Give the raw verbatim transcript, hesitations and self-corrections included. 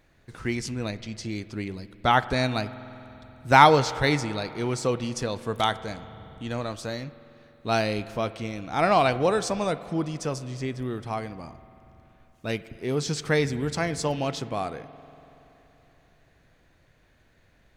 to create something like G T A three. Like back then, like that was crazy. Like it was so detailed for back then. You know what I'm saying? Like fucking, I don't know. Like what are some of the cool details in G T A three we were talking about? Like it was just crazy. We were talking so much about it.